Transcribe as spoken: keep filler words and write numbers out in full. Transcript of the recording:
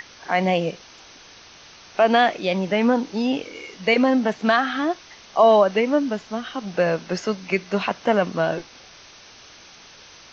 عنايات. فانا يعني دايما ايه دايما بسمعها. اه دايما بسمعها ب- بصوت جده حتى لما